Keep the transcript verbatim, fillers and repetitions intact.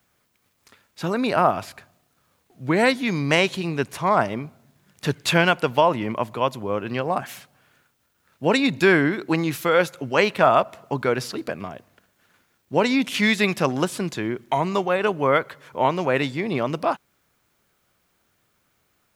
So let me ask, where are you making the time to turn up the volume of God's word in your life? What do you do when you first wake up or go to sleep at night? What are you choosing to listen to on the way to work or on the way to uni on the bus?